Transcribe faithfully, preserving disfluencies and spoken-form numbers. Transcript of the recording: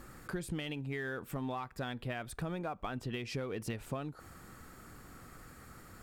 Chris Manning here from Locked On Cavs. Coming up on today's show, it's a fun